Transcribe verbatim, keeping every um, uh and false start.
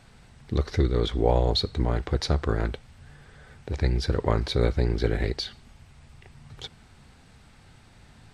look through those walls that the mind puts up around the things that it wants or the things that it hates.